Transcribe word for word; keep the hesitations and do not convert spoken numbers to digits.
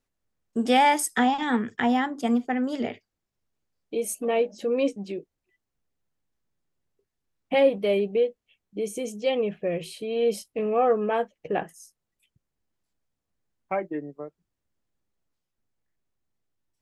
Yes, I am. I am Jennifer Miller. It's nice to meet you. Hey, David. This is Jennifer. She is in our math class. Hi, Jennifer.